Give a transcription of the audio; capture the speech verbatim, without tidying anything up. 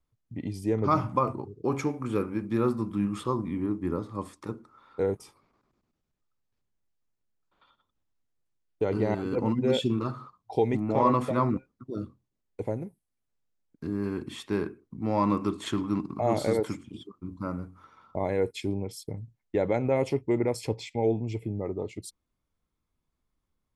Bir izleyemedim. Ha bak o çok güzel. Bir- Biraz da duygusal gibi biraz hafiften. Evet. Ya Ee, genelde Onun böyle dışında komik Moana falan karakterler. var. Efendim? Ee, işte Moana'dır, Çılgın Aa Hırsız evet. Türkçesi var bir tane. Aa evet, Children's. Ya ben daha çok böyle biraz çatışma olunca filmleri daha çok